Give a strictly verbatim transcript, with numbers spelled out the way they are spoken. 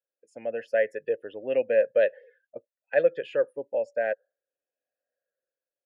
Some other sites it differs a little bit, but uh, I looked at Sharp Football Stats.